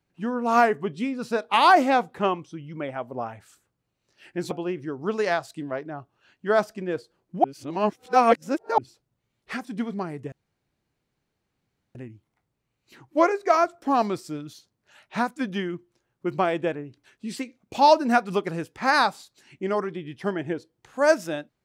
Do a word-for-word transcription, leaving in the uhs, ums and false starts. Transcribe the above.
your life. But Jesus said, I have come so you may have life. And so I believe you're really asking right now. You're asking this, what does this have to do with my identity? What does God's promises have to do with my identity? You see, Paul didn't have to look at his past in order to determine his present.